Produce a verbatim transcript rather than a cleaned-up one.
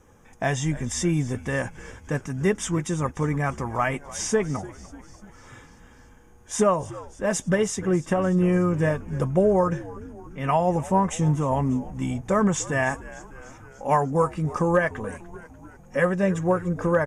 As you can see that the, that the dip switches are putting out the right signal. So that's basically telling you that the board and all the functions on the thermostat are working correctly. Everything's working correctly.